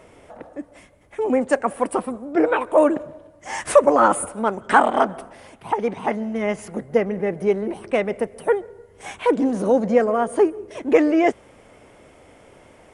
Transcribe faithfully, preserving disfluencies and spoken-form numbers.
المهم تقفرتها بالمعقول في بلاصه ما نقرب بحالي بحال الناس قدام الباب ديال المحكمه تتحل. هاد المزغوب ديال راسي قال لي